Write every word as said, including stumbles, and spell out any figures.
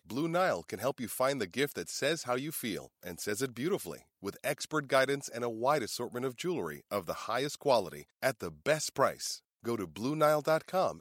Blue Nile can help you find the gift that says how you feel and says it beautifully, with expert guidance and a wide assortment of jewelry of the highest quality at the best price. Go to Blue Nile dot com